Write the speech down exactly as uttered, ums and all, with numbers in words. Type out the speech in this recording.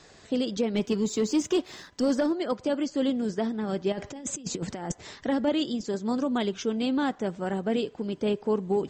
خیلی جمعیتی بسیاری است که دوازدهم اکتبر سال نوزده نود و یک تأسیس یافته است. رهبری این سازمان را ملک شاه نعمت و رهبری کمیته کار با